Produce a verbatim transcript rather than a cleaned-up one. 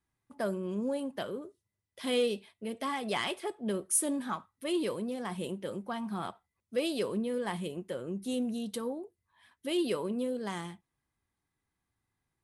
từng nguyên tử thì người ta giải thích được sinh học, ví dụ như là hiện tượng quang hợp, ví dụ như là hiện tượng chim di trú, ví dụ như là